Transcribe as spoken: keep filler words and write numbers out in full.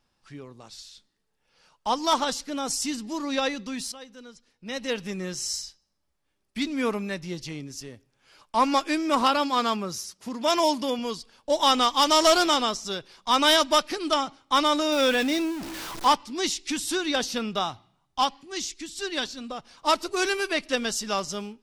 kıyorlar. Allah aşkına siz bu rüyayı duysaydınız ne derdiniz? Bilmiyorum ne diyeceğinizi. Ama Ümmü Haram anamız, kurban olduğumuz o ana, anaların anası. Anaya bakın da analığı öğrenin. altmış küsür yaşında, altmış küsür yaşında artık ölümü beklemesi lazım.